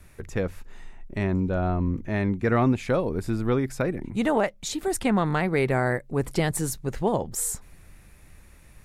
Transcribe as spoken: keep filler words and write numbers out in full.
Tiff, and um, and get her on the show. This is really exciting. You know what? She first came on my radar with Dances with Wolves.